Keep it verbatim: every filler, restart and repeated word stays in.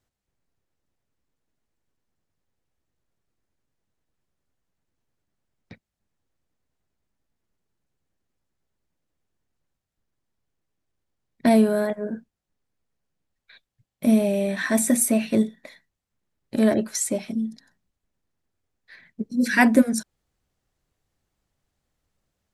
ايوه ايوه. آه، حاسه الساحل. ايه رايك في الساحل؟ بشوف حد من